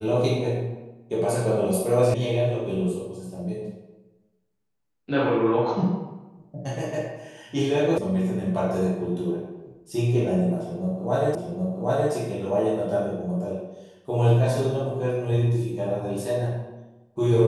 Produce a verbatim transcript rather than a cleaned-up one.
lógica. ¿Qué pasa cuando las pruebas se niegan lo que los ojos están viendo? Me vuelvo loco. Y luego se convierten en parte de cultura, sin que nadie más lo note, o alguien, lo note, o alguien sin que lo vaya notando como tal, como el caso de una mujer no identificada del SENA, cuyo